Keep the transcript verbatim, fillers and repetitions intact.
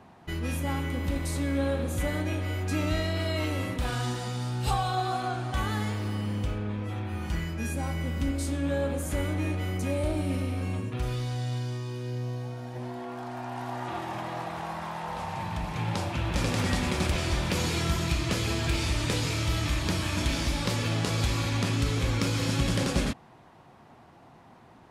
was like a picture of a sunny day. My whole life was like a picture of a sunny day.